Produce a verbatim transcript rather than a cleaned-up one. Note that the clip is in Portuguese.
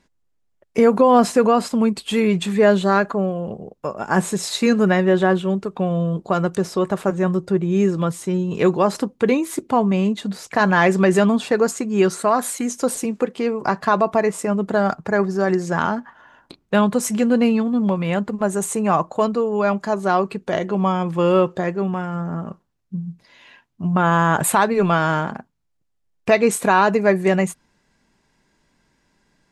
Eu gosto, eu gosto muito de, de viajar com, assistindo, né? Viajar junto com quando a pessoa está fazendo turismo, assim. Eu gosto principalmente dos canais, mas eu não chego a seguir, eu só assisto assim porque acaba aparecendo para para eu visualizar. Eu não tô seguindo nenhum no momento, mas assim, ó, quando é um casal que pega uma van, pega uma, uma, sabe, uma, pega a estrada e vai viver na